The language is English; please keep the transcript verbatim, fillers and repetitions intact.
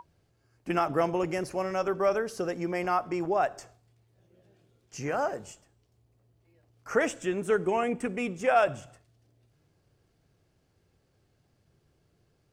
Do not grumble against one another, brothers, so that you may not be what? Judged. Christians are going to be judged.